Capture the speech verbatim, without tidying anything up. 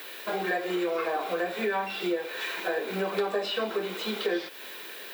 Vous l'avez, on l'a, on l'a vu, hein, qui est euh, une orientation politique